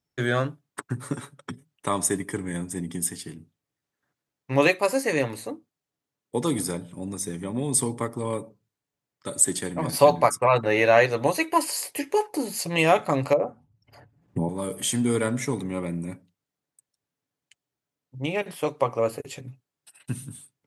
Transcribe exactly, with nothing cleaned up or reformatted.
Seviyorum. Tamam, seni kırmayalım. Seninkini seçelim. Mozaik pasta seviyor musun? O da güzel. Onu da seviyorum ama soğuk baklava da seçerim Ama yani soğuk kendimiz. baklava da yeri ayrı. Mozaik pastası Türk pastası mı ya kanka? Vallahi şimdi öğrenmiş oldum ya ben de. Niye öyle soğuk baklava seçelim?